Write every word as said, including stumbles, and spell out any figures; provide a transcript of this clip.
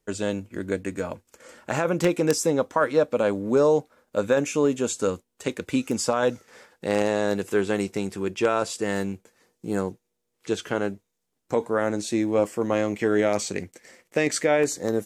in, you're good to go. I haven't taken this thing apart yet, but I will eventually, just to take a peek inside, and if there's anything to adjust, and you know, just kind of poke around and see uh, for my own curiosity. Thanks, guys, and if